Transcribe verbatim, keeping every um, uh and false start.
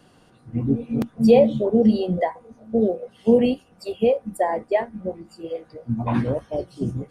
jye ururinda u buri gihe nzajya mu rugendo